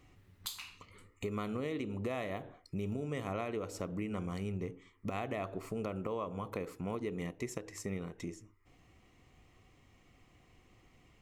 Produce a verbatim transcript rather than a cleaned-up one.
Emmanuel Mgaya ni mume halali wa Sabrina Mahinde baada ya kufunga ndoa mwaka elfu moja mia tisa tisini na tisa.